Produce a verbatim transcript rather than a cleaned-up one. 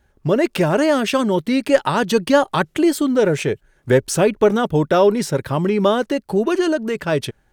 મને ક્યારેય આશા નહોતી કે આ જગ્યા આટલી સુંદર હશે. વેબસાઈટ પરના ફોટાઓની સરખામણીમાં તે ખૂબ જ અલગ દેખાય છે.